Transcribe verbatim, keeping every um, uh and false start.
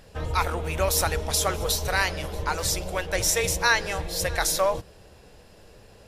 A Rubirosa le pasó algo extraño. A los cincuenta y seis años se casó.